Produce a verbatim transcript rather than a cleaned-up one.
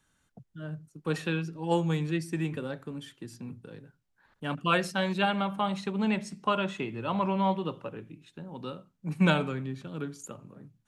Evet, başarı olmayınca istediğin kadar konuş, kesinlikle öyle. Yani Paris Saint-Germain falan, işte bunların hepsi para şeyleri, ama Ronaldo da para değil işte. O da nerede oynuyor şu an? Arabistan'da oynuyor.